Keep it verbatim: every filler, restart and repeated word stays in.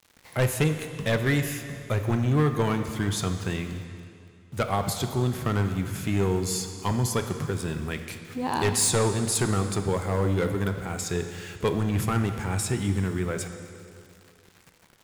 I think every, like when you are going through something, the obstacle in front of you feels almost like a prison. Like yeah. It's so insurmountable. How are you ever going to pass it? But when you finally pass it, you're going to realize